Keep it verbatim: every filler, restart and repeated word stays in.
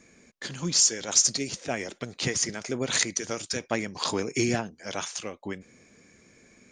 Cynhwysir astudiaethau ar bynciau sy'n adlewyrchu diddordebau ymchwil eang yr athro gwyn.